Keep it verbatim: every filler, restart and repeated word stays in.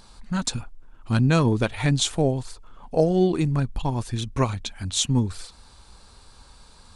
matter. I know that henceforth all in my path is bright and smooth.